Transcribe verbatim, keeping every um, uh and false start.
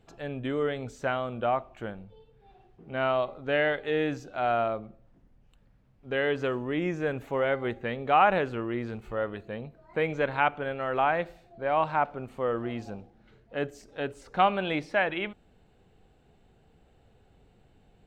enduring sound doctrine. Now, there is uh, there is a reason for everything. God has a reason for everything. Things that happen in our life, they all happen for a reason. It's it's commonly said, even